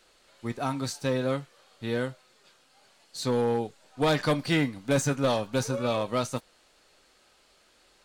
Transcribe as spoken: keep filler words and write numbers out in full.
with Angus Taylor here. So welcome King, blessed love, blessed love, Rastafari.